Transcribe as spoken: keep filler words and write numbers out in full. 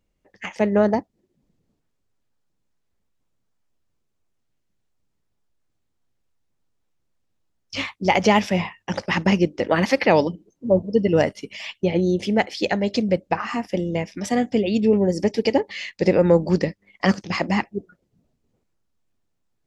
عارفة النوع ده؟ لا دي عارفاها، انا كنت بحبها جدا، وعلى فكرة والله موجودة دلوقتي. يعني في م... في اماكن بتباعها في, ال... في مثلا في العيد والمناسبات وكده، بتبقى موجودة. انا كنت بحبها.